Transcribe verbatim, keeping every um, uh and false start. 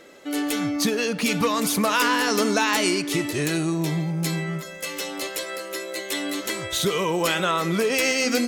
to keep on smiling like you do. So when I'm leaving